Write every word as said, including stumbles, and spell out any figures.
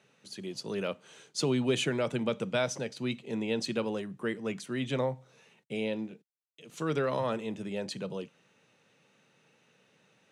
City of Toledo. So we wish her nothing but the best next week in the N C double A Great Lakes Regional and further on into the N C double A.